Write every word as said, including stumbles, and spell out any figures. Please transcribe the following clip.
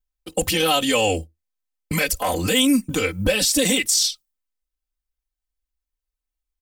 op je radio. Met alleen de beste hits.